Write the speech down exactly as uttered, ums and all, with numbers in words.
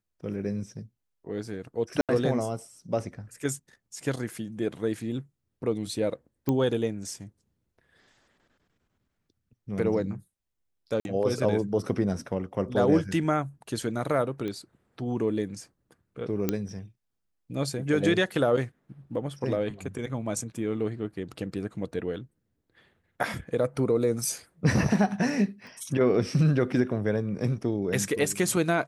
Tolerense. Puede ser. O Es que la es como la turolense. más básica. Es que es, es que es re fi- de- re difícil pronunciar tuerelense. No Pero bueno, entiendo. está bien, ¿O puede vos, a ser vos, ese. vos qué opinas? ¿Cuál, cuál La podría ser? última, que suena raro, pero es turolense. Pero Turolense. no sé, yo, yo diría que la B. Vamos por la Sí. B, que tiene como más sentido lógico que, que empiece como Teruel. Era turolense. Yo, yo quise confiar en, en tu, Es en que, es que tu. suena,